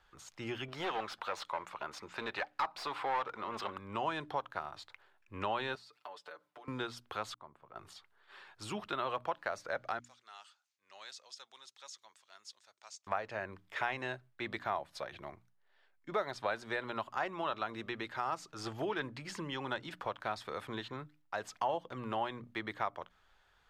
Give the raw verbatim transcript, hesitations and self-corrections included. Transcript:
Die Regierungspressekonferenzen findet ihr ab sofort in unserem neuen Podcast Neues aus der Bundespressekonferenz. Sucht in eurer Podcast-App einfach nach Neues aus der Bundespressekonferenz und verpasst weiterhin keine B B K-Aufzeichnung. Übergangsweise werden wir noch einen Monat lang die B B Ks sowohl in diesem Jung und Naiv Podcast veröffentlichen, als auch im neuen B B K-Podcast.